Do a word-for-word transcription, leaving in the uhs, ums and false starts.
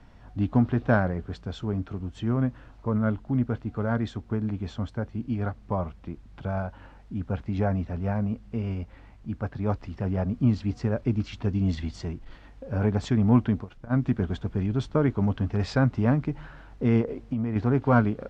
di completare questa sua introduzione con alcuni particolari su quelli che sono stati i rapporti tra i partigiani italiani e i patriotti italiani in Svizzera ed i cittadini svizzeri. Relazioni molto importanti per questo periodo storico, molto interessanti anche, e in merito alle quali